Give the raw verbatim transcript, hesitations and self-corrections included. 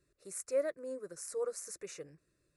He stared at me with a sort of suspicion.